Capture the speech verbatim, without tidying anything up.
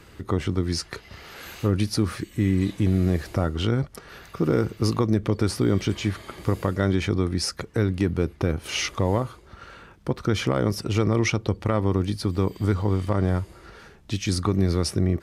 tylko środowisk rodziców i innych także, które zgodnie protestują przeciw propagandzie środowisk L G B T w szkołach, podkreślając, że narusza to prawo rodziców do wychowywania dzieci zgodnie z własnymi